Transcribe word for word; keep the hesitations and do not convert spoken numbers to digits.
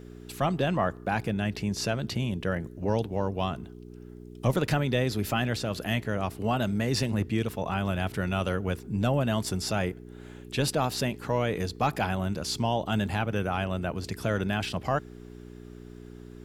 from Denmark back in nineteen seventeen during World War One. Over the coming days, we find ourselves anchored off one amazingly beautiful island after another with no one else in sight. Just off Saint Croix is Buck Island, a small uninhabited island that was declared a national park.